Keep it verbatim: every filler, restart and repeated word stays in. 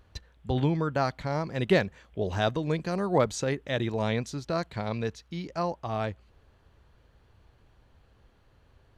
bloomer dot com. And again, we'll have the link on our website at eliances dot com. That's E L I